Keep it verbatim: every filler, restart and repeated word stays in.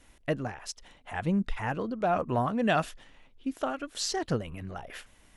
At last, having paddled about long enough, he thought of settling in life.